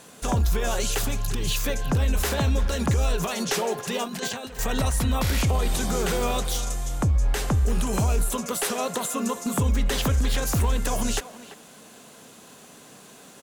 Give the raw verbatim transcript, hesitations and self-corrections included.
Und wer, ich fick dich, fick deine Fam und dein Girl war ein Joke. Die haben dich alle verlassen, hab ich heute gehört. Und du heulst und bist hört, doch so Nuttensohn wie dich wird mich als Freund auch nicht